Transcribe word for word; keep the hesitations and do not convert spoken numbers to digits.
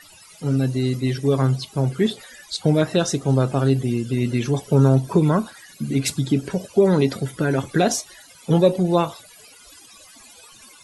on a des, des joueurs un petit peu en plus. Ce qu'on va faire, c'est qu'on va parler des, des, des joueurs qu'on a en commun, expliquer pourquoi on les trouve pas à leur place. On va pouvoir